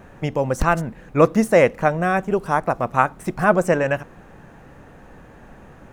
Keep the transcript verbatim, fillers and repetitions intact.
มีโปรโมชั่นลดพิเศษครั้งหน้าที่ลูกค้ากลับมาพัก สิบห้าเปอร์เซ็นต์ เลยนะครับ